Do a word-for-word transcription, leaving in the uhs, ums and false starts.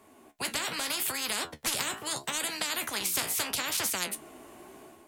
With that money freed up, the app will automatically set some cash aside